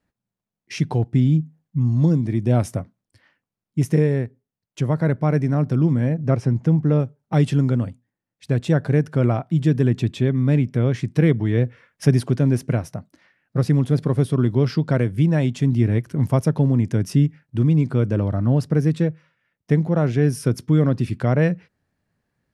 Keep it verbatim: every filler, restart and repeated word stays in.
Și copiii mândri de asta. Este ceva care pare din altă lume, dar se întâmplă aici lângă noi. Și de aceea cred că la I G D L C C merită și trebuie să discutăm despre asta. Vreau să-i mulțumesc profesorului Goșu, care vine aici în direct, în fața comunității, duminică de la ora nouăsprezece. Te încurajez să-ți pui o notificare